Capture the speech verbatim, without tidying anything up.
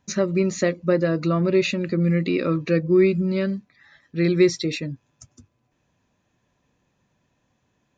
have been set by the agglomeration community of Draguignan railway station.